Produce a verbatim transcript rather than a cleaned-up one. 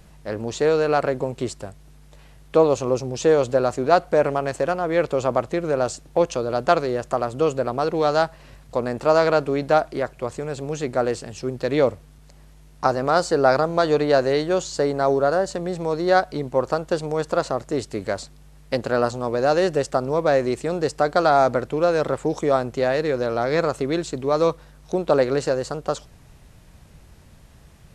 el Museo de la Reconquista. Todos los museos de la ciudad permanecerán abiertos a partir de las ocho de la tarde y hasta las dos de la madrugada, con entrada gratuita y actuaciones musicales en su interior. Además, en la gran mayoría de ellos se inaugurará ese mismo día importantes muestras artísticas. Entre las novedades de esta nueva edición destaca la apertura del refugio antiaéreo de la Guerra Civil situado junto a la iglesia de Santas